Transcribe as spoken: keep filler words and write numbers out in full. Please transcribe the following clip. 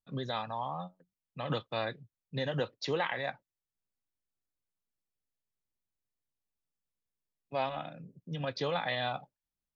bây giờ nó nó được ờ, nên nó được chiếu lại đấy ạ. Vâng ạ. Nhưng mà chiếu lại ờ,